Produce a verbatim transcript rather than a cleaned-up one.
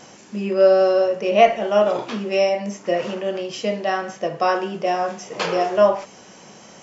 we were they had a lot of events, the Indonesian dance, the Bali dance, and there are a lot of